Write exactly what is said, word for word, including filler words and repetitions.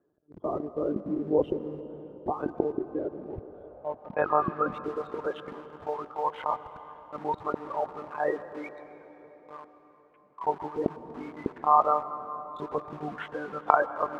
Fragen sollen, die wo schon beantwortet werden muss. Also wenn man möchte, dass so recht guten Korridor schafft, dann muss man ihm auch einen halbwegs ja, konkurrenzfähigen Kader zur Verfügung stellen. Das heißt also